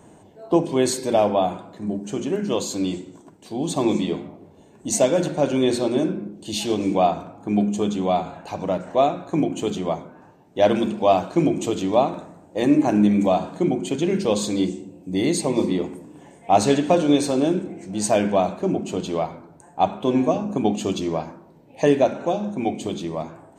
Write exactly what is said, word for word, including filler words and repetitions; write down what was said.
또 부에스드라와 그 목초지를 주었으니 두 성읍이요 이사갈 지파 중에서는 기시온과 그 목초지와 다브랏과 그 목초지와 야르뭇과 그 목초지와 엔간님과 그 목초지를 주었으니 네 성읍이요 아셀 지파 중에서는 미살과 그 목초지와 압돈과 그 목초지와 헬갓과 그 목초지와